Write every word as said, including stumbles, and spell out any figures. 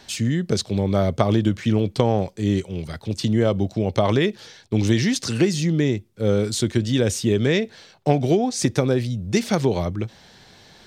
dessus parce qu'on en a parlé depuis longtemps et on va continuer à beaucoup en parler. Donc, je vais juste résumer euh, ce que dit la C M A. En gros, c'est un avis défavorable